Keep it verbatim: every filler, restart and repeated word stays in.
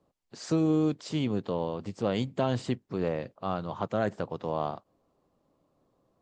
数チームと実はインターンシップで、あの、働いてたことは